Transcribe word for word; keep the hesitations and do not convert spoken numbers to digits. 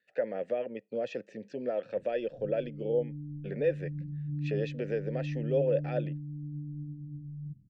כמעבר מתנועה של צמצום להרחבה יכולה לגרום לנזק, שיש בזה איזה משהו לא ריאלי.